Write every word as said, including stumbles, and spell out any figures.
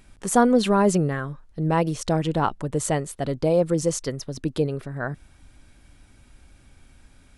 The sun was rising now, and Maggie started up with the sense that a day of resistance was beginning for her.